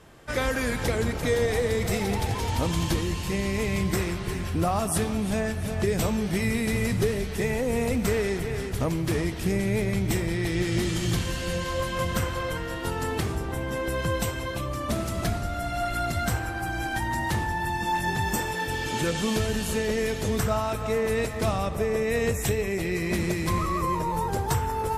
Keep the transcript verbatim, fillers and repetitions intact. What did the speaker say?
कड़ करके ही हम देखेंगे, लाजिम है कि हम भी देखेंगे, हम देखेंगे। जब अर्ज़े खुदा के काबे से